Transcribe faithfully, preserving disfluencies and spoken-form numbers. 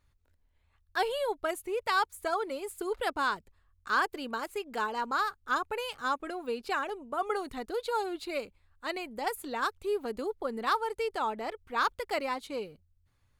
અહીં ઉપસ્થિત આપ સૌને સુપ્રભાત. આ ત્રિમાસિક ગાળામાં આપણે આપણું વેચાણ બમણું થતું જોયું છે અને દસ લાખથી વધુ પુનરાવર્તિત ઓર્ડર પ્રાપ્ત કર્યા છે.